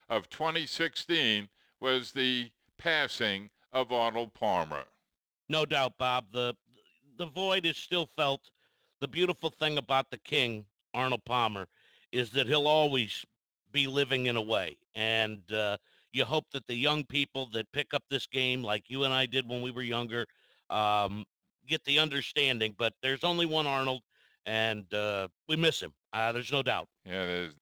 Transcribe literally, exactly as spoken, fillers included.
of twenty sixteen was the passing of Arnold Palmer. No doubt, Bob. The, the void is still felt. The beautiful thing about the King, Arnold Palmer, is that he'll always be living in a way. And uh, you hope that the young people that pick up this game, like you and I did when we were younger, um, get the understanding. But there's only one Arnold, and uh, we miss him. Uh, there's no doubt. Yeah, there's